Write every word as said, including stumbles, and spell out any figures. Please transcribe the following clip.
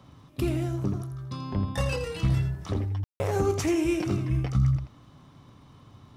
Guilty.